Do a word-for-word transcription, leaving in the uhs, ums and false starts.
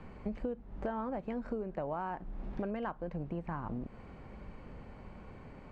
คือจะนอนตั้งแต่เที่ยงคืนแต่ว่ามันไม่หลับจนถึงตีสาม